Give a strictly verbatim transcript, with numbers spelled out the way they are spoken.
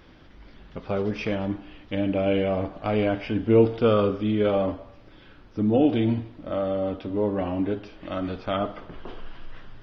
a plywood sham, and I uh, I actually built uh, the uh, the molding uh, to go around it on the top.